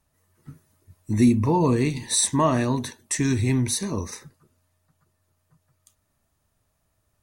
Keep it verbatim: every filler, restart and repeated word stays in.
The boy smiled to himself.